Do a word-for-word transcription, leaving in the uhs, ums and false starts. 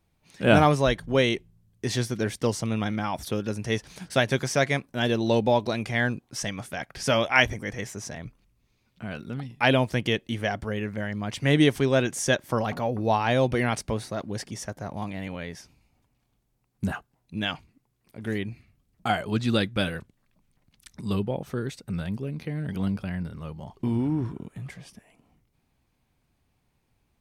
Yeah. And I was like, wait, it's just that there's still some in my mouth, so it doesn't taste. So I took a second, and I did Lowball Glencairn, same effect. So I think they taste the same. All right, let me... I don't think it evaporated very much. Maybe if we let it sit for like a while, but you're not supposed to let whiskey set that long anyways. No. No. Agreed. All right, would you like better? Lowball first and then Glencairn, or Glencairn and then Lowball? Ooh, interesting.